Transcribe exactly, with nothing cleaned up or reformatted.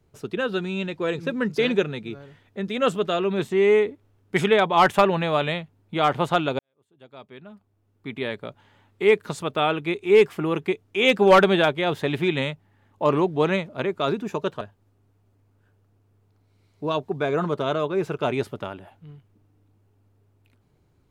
होती ना, ज़मीन एक्वायरिंग सब मेंटेन करने की, इन तीनों अस्पतालों में से पिछले अब आठ साल होने वाले हैं, या आठवां साल लगा है उस जगह पे ना पीटीआई का, एक अस्पताल के एक फ्लोर के एक वार्ड में जाके आप सेल्फी लें और लोग बोलें अरे काजी तू शौकत है, वो आपको बैकग्राउंड बता रहा होगा ये सरकारी अस्पताल है।